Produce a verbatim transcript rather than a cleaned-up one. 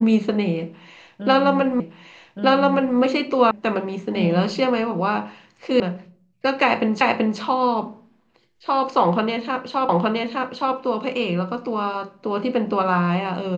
มีเสน่ห์อืแล้วแล้วมันมอืแล้วแล้วมันมไม่ใช่ตัวแต่มันมีเสน่ห์แล้วอืมเชื่อไหมบอกว่าคือก็กลายเป็นกลายเป็นชอบชอบสองคนเนี้ยชอบชอบสองคนเนี้ยชอบชอบตัวพระเอกแล้วก็ตัวตัวที่เป็นตัวร้ายอ่ะเออ